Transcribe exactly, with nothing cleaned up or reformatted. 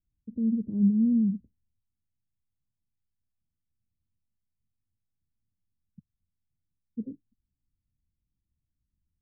Itu yang kita omongin gitu. Jadi